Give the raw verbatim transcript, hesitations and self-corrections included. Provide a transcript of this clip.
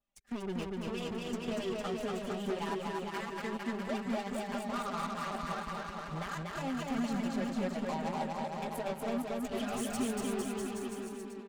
Not